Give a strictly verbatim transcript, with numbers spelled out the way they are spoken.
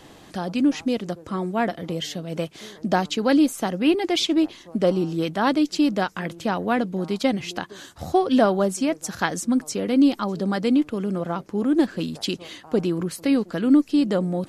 تعدینو شمیر د پام وړ ډیر شوی دی. دا چې ولی سروې نه ده شوی دلیل یې دا دی چې د اړتیا وړ بودیجه نشته. خو له وضعیت څخه زموږ څېړنې او د مدني ټولنو راپورونه ښیي چې په دې وروستیو کلونو کې د موټر